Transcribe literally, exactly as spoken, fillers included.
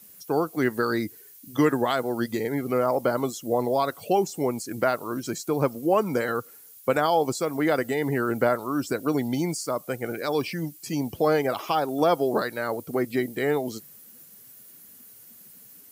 historically a very good rivalry game, even though Alabama's won a lot of close ones in Baton Rouge. They still have won there. But now all of a sudden we got a game here in Baton Rouge that really means something, and an L S U team playing at a high level right now with the way Jayden Daniels is